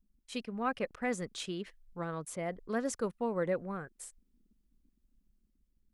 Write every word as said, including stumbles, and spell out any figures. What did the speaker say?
"She can walk at present, Chief," Ronald said. "Let us go forward at once."